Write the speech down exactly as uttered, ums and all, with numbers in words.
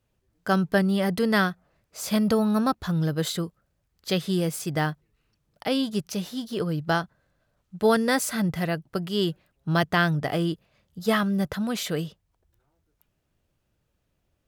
Company ꯑꯗꯨꯅ ꯁꯦꯟꯗꯣꯡ ꯑꯃ ꯐꯪꯂꯕꯁꯨ ꯆꯍꯤ ꯑꯁꯤꯗ ꯑꯩꯒꯤ ꯆꯍꯤꯒꯤ ꯑꯣꯏꯕ ꯕꯣꯅꯁ ꯍꯟꯊꯔꯛꯄꯒꯤ ꯃꯇꯥꯡꯗ ꯑꯩ ꯌꯥꯝꯅ ꯊꯝꯃꯣꯏ ꯁꯣꯛꯏ ꯫